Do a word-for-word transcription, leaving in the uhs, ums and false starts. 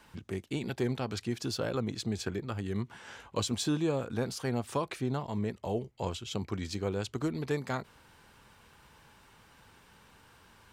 Bæk, en af dem, der har beskæftiget sig allermest med talenter herhjemme, og som tidligere landstræner for kvinder og mænd, og også som politiker. Lad os begynde med den gang.